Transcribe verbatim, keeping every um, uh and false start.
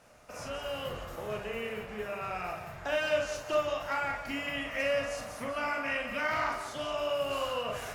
Olívia, estou aqui, esse Flamengaço!